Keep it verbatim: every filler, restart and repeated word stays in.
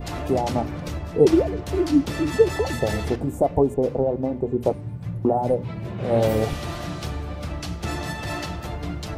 piano e senso, chissà poi se realmente si fa popolare. eh,